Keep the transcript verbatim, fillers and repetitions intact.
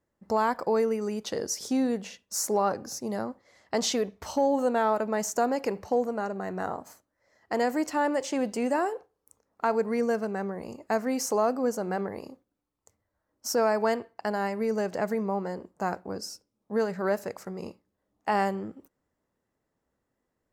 black oily leeches, huge slugs, you know, and she would pull them out of my stomach and pull them out of my mouth. And every time that she would do that, I would relive a memory. Every slug was a memory. So I went and I relived every moment that was really horrific for me. And